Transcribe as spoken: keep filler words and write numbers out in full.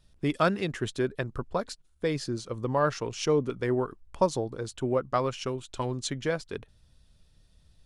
The uninterested and perplexed faces of the marshals showed that they were puzzled as to what Balashëv's tone suggested.